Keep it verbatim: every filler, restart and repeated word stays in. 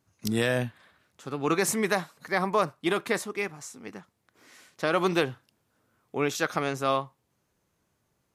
예. 저도 모르겠습니다. 그냥 한번 이렇게 소개해봤습니다. 자, 여러분들 오늘 시작하면서